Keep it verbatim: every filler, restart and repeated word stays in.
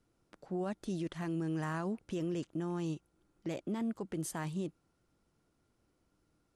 ครัวที่อยู่ทางเมืองลาวเพียงเล็กน้อยและนั่นก็เป็นสาเหตุ